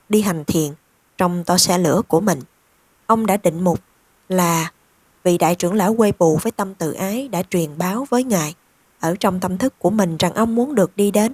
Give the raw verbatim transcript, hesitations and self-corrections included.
đi hành thiền trong tòa xe lửa của mình. Ông đã định mục là vị đại trưởng lão Huê Bù với tâm từ ái đã truyền báo với Ngài ở trong tâm thức của mình rằng ông muốn được đi đến